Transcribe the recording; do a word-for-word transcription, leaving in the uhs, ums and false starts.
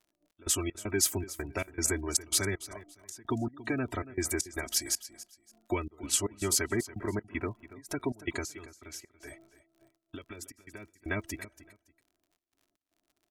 Las unidades fundamentales de nuestro cerebro se comunican a través de sinapsis. Cuando el sueño se ve comprometido, esta comunicación es reciente. La plasticidad sináptica